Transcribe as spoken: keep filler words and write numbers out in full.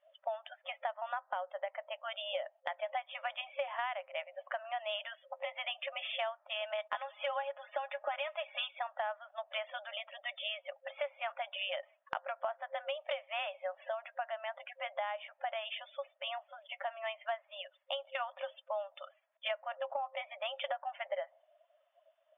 os pontos que estavam na pauta da categoria. Na tentativa de encerrar a greve dos caminhoneiros, o presidente Michel Temer anunciou a redução de quarenta e seis centavos no preço do litro do diesel por sessenta dias. A proposta também prevê a isenção de pagamento de pedágio para eixos suspensos de caminhões vazios, entre outros pontos. De acordo com o presidente da Confederação